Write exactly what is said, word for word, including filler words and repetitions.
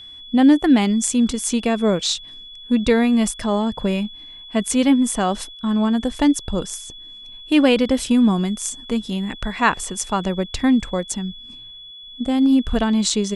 None of the men seemed to see Gavroche, who during this colloquy had seated himself on one of the fence posts. He waited a few moments, thinking that perhaps his father would turn towards him. Then he put on his shoes